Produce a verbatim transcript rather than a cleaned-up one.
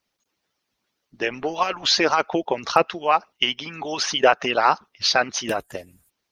Denbora luzerako kontratua egingo zidatela esan zidaten.